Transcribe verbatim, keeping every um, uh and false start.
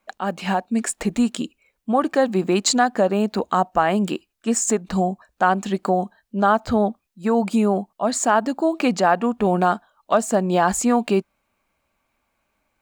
आध्यात्मिक स्थिति की मुड़कर विवेचना करें तो आप पाएंगे कि सिद्धों, तांत्रिकों, नाथों, योगियों और साधकों के जादू टोना और सन्यासियों के